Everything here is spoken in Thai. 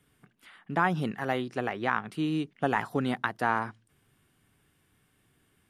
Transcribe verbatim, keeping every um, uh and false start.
ได้เห็นอะไรหลายๆอย่างที่หลายๆคนเนี่ยอาจจะ